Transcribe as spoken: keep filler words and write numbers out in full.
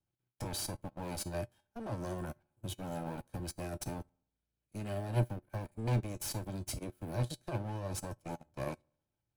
there's separate ways in that. I'm a loner, is really what it comes down to. You know, I never, uh, maybe it's seventy-two, but I just kind of realized that the other day.